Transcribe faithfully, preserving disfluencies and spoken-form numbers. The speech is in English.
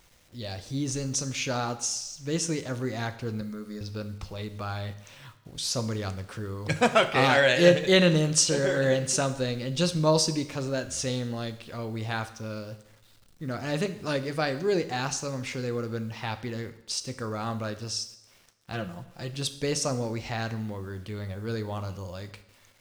Yeah, he's in some shots. Basically, every actor in the movie has been played by somebody on the crew. okay, uh, all right. In, in an insert or in something, and just mostly because of that same like, oh, we have to, you know. And I think like if I really asked them, I'm sure they would have been happy to stick around. But I just, I don't know. I just based on what we had and what we were doing, I really wanted to like